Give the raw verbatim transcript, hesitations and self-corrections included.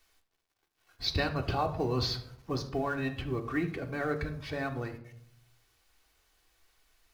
Stamatopoulos was born into a Greek-American family.